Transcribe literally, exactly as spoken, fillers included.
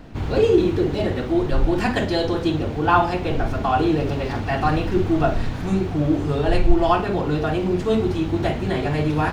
เฮ้ยตื่นเต้นเดี๋ยวกูเดี๋ยวกูถ้าเกิดเจอตัวจริงเดี๋ยวกูเล่าให้เป็นแบบสตอรี่เลยกันเลยครับแต่ตอนนี้คือกูแบบมึงกูเหออะไรกูร้อนไปหมดเลยตอนนี้มึงช่วยกูทีกูแต่งที่ไหนยังไงดีวะ